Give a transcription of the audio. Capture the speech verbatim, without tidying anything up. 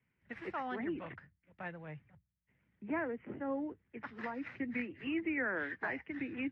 This is it's all great. In your book, by the way. Yeah, it's so, it's life can be easier. Life can be easier